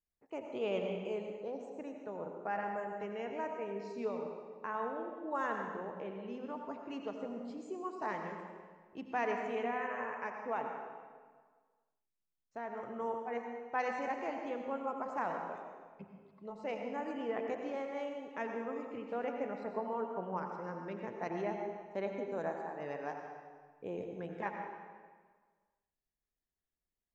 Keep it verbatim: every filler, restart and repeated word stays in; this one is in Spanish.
que tiene el escritor para mantener la atención, aun cuando el libro fue escrito hace muchísimos años y pareciera actual. O sea, no, no pare- pareciera que el tiempo no ha pasado, pues. No sé, es una habilidad que tienen algunos escritores que no sé cómo, cómo hacen. A mí me encantaría ser escritora, o sea, de verdad, eh, me encanta.